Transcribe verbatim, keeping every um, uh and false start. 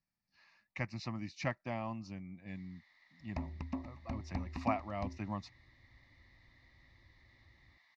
catching some of these check downs and, and, you know, I would say like flat routes. They'd run some